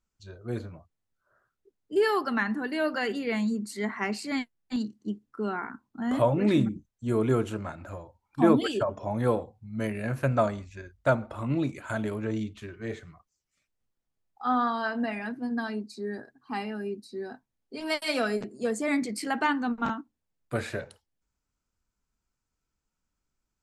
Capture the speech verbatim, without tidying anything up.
只，为什么？六个馒头，六个一人一只，还剩一个啊？哎，棚为什么？里有六只馒头，六个小同理，朋友每人分到一只，但棚里还留着一只，为什么？呃，每人分到一只，还有一只，因为有有些人只吃了半个吗？不是，